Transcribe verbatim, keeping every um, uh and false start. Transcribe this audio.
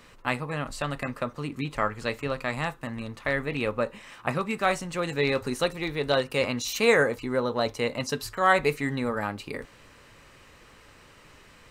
I hope I don't sound like I'm a complete retard, because I feel like I have been the entire video, but I hope you guys enjoyed the video. Please like the video if you liked it, and share if you really liked it, and subscribe if you're new around here.